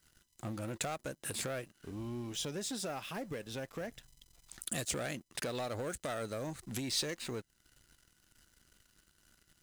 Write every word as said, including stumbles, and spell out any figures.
I'm going to top it. That's right. Ooh, so this is a hybrid. Is that correct? That's right. It's got a lot of horsepower, though. V six with